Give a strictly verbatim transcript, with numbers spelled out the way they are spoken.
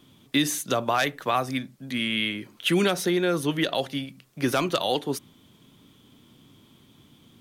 ist dabei quasi die Tuner-Szene sowie auch die gesamte Autos